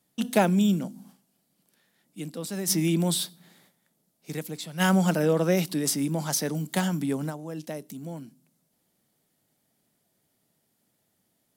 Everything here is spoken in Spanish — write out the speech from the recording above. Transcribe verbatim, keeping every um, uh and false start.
el camino. Y entonces decidimos y reflexionamos alrededor de esto y decidimos hacer un cambio, una vuelta de timón.